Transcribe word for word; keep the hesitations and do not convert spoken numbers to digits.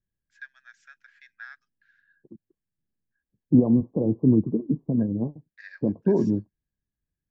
Semana Santa, finado. E é um estresse muito grande também, né? O É, tempo muito. todo.